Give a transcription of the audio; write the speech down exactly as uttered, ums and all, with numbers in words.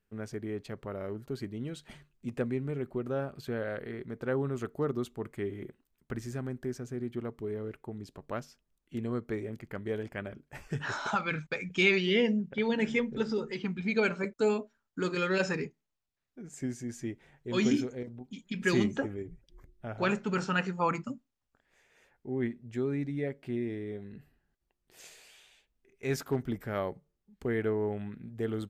una serie hecha para adultos y niños, y también me recuerda, o sea, eh, me trae buenos recuerdos porque precisamente esa serie yo la podía ver con mis papás y no me pedían que cambiara el canal. Ah, perfecto. Qué bien, qué buen ejemplo. Eso ejemplifica perfecto lo que logró la serie. Sí, sí, sí. El perso- Oye, eh, bu- y, y sí, pregunta, dime. ¿cuál Ajá. es tu personaje favorito? Uy, yo diría que mm, es complicado, pero mm, de los